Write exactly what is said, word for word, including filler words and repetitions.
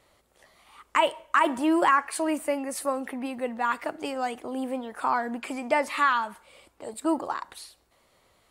I I do actually think this phone could be a good backup to like leave in your car because it does have those Google apps.